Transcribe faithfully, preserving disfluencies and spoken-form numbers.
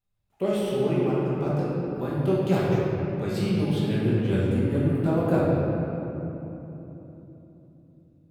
تۄہہ سورُے وننہٕ پتہٕ ؤنۍتَو کیاہ چھُ پٔزی نوٚو سلنڈر جلدی میلنُک توقع؟